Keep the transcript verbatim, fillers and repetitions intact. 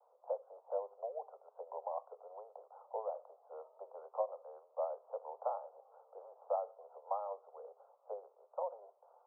Texas sells more to the single market than we do. All right, it's a bigger economy by several times, but it's thousands of miles away. So it's not in